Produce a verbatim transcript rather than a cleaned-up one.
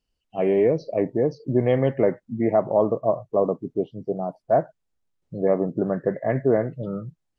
I A S, I P S, you name it, like we have all the uh, cloud applications in our stack. We have implemented end to end in